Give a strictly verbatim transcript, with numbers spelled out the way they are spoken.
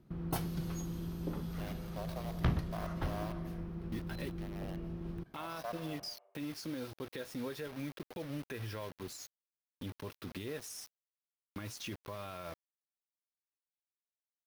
Ah, tem isso, tem isso mesmo, porque assim, hoje é muito comum ter jogos em português, mas tipo, a...